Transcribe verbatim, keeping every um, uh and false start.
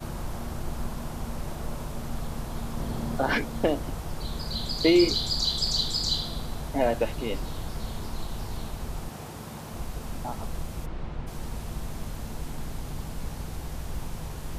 في آه، تحكين.